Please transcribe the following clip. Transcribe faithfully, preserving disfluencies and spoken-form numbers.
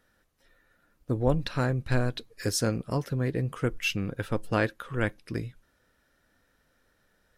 The one-time pad is an ultimate encryption if applied correctly.